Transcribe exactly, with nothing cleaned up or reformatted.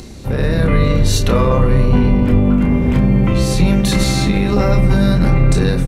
Fairy story. You seem to see love in a different